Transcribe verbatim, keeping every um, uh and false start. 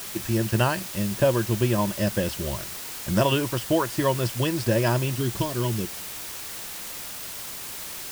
eight p m tonight, and coverage will be on F S one. And that'll do it for sports here on this Wednesday. I'm Andrew Carter on the